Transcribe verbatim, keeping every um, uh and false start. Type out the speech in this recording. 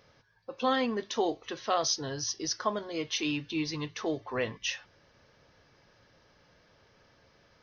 Applying the torque to fasteners is commonly achieved using a torque wrench.